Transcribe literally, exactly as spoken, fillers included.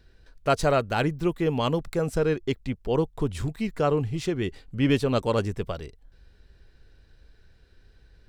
তাছাড়া, দারিদ্র্যকে মানব ক্যান্সারের একটি পরোক্ষ ঝুঁকির কারণ হিসাবে বিবেচনা করা যেতে পারে।